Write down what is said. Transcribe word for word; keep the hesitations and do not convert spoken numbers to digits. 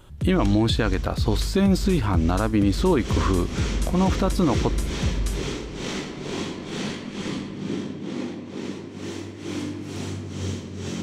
今申し上げた率先垂範並びに創意工夫、このふたつのこと